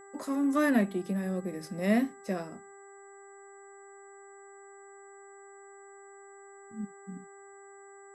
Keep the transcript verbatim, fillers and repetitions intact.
考えないといけないわけですね。じゃあ。うんうん